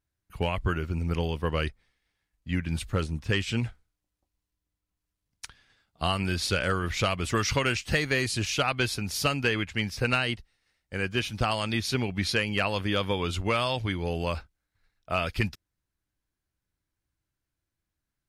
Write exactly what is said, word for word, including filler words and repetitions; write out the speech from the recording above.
cooperative in the middle of Rabbi Yudin's presentation on this uh, Erev Shabbos. Rosh Chodesh Teves is Shabbos and Sunday, which means tonight, in addition to Al Anisim, we'll be saying Ya'aleh V'yavo as well. We will uh, uh, continue.